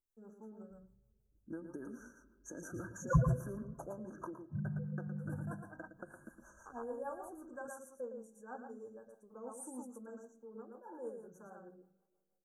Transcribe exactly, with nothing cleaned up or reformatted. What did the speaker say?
Meu Deus, Sérgio Marcelo é um filme cômico. Aí ele é um filme que dá suspense, dá medo, dá um susto, mas tipo, não dá medo, sabe?